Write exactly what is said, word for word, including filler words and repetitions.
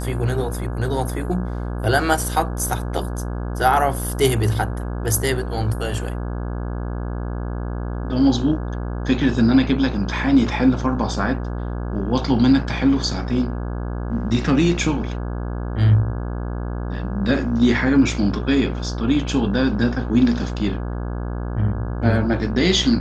فيكم نضغط فيكم نضغط فيكم، فلما تتحط تحت الضغط تعرف تهبط حتى، بس تهبط منطقية شوية. ده مظبوط. فكرة ان انا اجيب لك امتحان يتحل في اربع ساعات واطلب منك تحله في ساعتين، دي طريقة شغل. مم. ده دي حاجة مش منطقية، بس طريقة شغل، ده ده تكوين لتفكيرك. مم. فما تتضايقش من